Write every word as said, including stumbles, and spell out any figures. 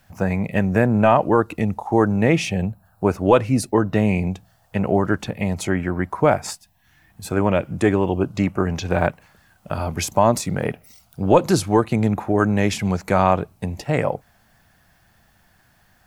thing and then not work in coordination with what he's ordained in order to answer your request. And so they want to dig a little bit deeper into that uh, response you made. What does working in coordination with God entail?